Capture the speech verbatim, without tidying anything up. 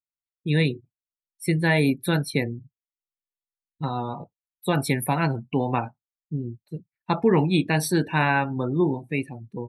因为现在赚钱啊、呃赚钱方案很多嘛，嗯，这它不容易，但是它门路非常多。